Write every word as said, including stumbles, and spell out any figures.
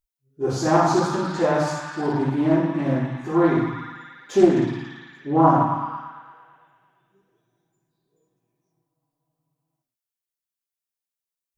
The sound system test will begin in three, two, one.